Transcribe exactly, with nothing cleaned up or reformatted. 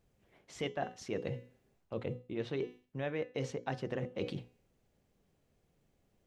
Z siete. Ok, y yo soy nueve S H tres X.